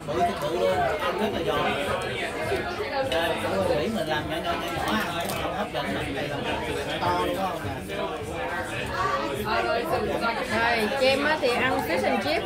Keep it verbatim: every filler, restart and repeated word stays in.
Bự thật bự luôn, ăn rất là giòn. Đây, ở Mỹ mình làm nhỏ nhỏ nhỏ thôi, không hấp dẫn mình. Đây là một to luôn không? Đây, Jem thì ăn fish and chips.